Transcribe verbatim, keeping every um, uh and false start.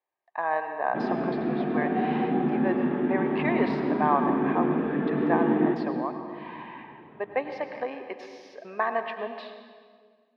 And uh, some customers were even very curious about how we could do that and so on. But basically, it's management